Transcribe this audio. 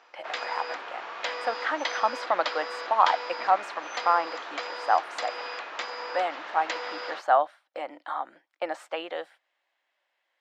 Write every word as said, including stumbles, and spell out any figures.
to ever happen again. So it kind of comes from a good spot. It comes from trying to keep yourself safe and trying to keep yourself in um in a state of